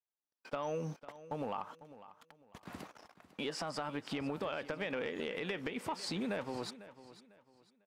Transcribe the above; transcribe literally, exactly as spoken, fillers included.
Então, vamos lá. Vamos lá. Vamos lá. E essas árvores aqui é muito... Olha, tá vendo? Ele, ele é bem facinho, né?